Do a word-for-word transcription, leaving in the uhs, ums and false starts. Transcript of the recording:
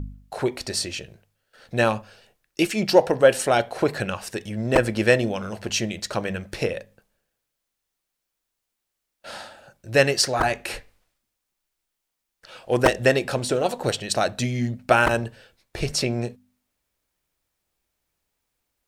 quick decision. Now, if you drop a red flag quick enough that you never give anyone an opportunity to come in and pit, then it's like, or then, then it comes to another question. It's like, do you ban pitting